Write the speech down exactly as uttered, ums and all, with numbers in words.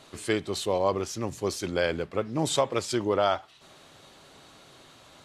feito a sua obra se não fosse Lélia, pra, não só para segurar